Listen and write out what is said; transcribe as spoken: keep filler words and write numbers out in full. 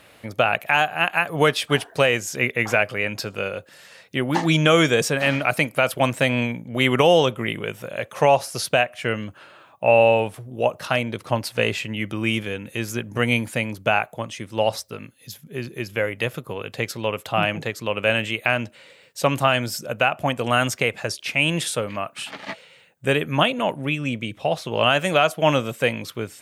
things back, uh, uh, which which plays exactly into the. You know, we we know this, and, and I think that's one thing we would all agree with across the spectrum of what kind of conservation you believe in, is that bringing things back once you've lost them is is, is very difficult. It takes a lot of time, mm-hmm. it takes a lot of energy, and sometimes at that point the landscape has changed so much that it might not really be possible. And I think that's one of the things with